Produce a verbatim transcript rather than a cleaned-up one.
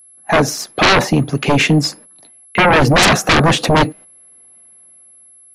As policy implications, it was not established to make